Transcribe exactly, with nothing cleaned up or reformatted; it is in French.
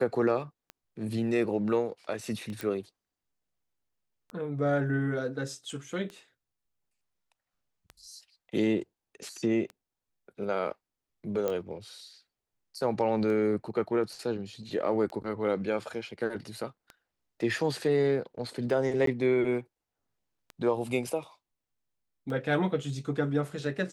Coca-Cola, vinaigre blanc, acide sulfurique. Euh, bah, le, l'acide sulfurique. Et c'est la bonne réponse. Tu sais, en parlant de Coca-Cola, tout ça, je me suis dit, ah ouais, Coca-Cola bien frais, chacal, tout ça. T'es chaud, on se fait, on se fait le dernier live de, de Harouf Gangstar? Bah, carrément, quand tu dis Coca bien frais chacal,